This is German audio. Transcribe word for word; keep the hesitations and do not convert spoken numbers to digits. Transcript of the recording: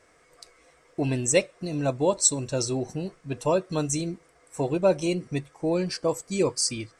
Um Insekten im Labor zu untersuchen, betäubt man sie vorübergehend mit Kohlenstoffdioxid.